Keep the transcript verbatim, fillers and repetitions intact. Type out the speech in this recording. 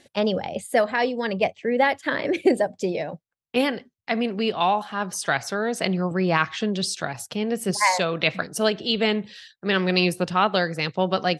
anyway. So how you want to get through that time is up to you. And I mean, we all have stressors, and your reaction to stress, Candace, is yes. so different. So like even, I mean, I'm going to use the toddler example, but like